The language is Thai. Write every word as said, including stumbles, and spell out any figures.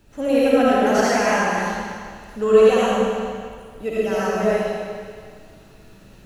พรุ่งนี้เป็นวันหยุดราชการรู้หรือยังหยุดยาวเลย